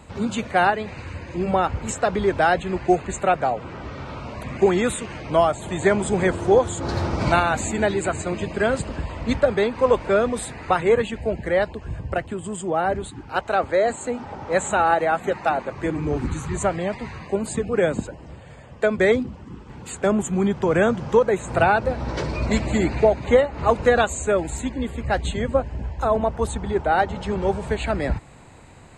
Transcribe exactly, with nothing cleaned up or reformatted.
indicarem uma estabilidade no corpo estradal. Com isso, nós fizemos um reforço na sinalização de trânsito e também colocamos barreiras de concreto para que os usuários atravessem essa área afetada pelo novo deslizamento com segurança. Também estamos monitorando toda a estrada e que qualquer alteração significativa há uma possibilidade de um novo fechamento.